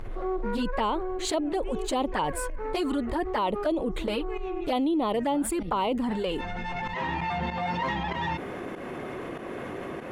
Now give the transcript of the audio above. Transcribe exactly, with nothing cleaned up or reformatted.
गीता शब्द उच्चारताच ते वृद्ध ताडकन उठले. त्यांनी नारदांचे पाय धरले.